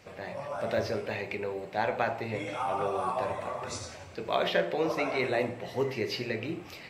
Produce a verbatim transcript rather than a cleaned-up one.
पता है पता चलता है कि न वो उतार पाते हैं और न वो उतार पाते हैं। तो पावर स्टार पवन सिंह की ये लाइन बहुत ही अच्छी लगी।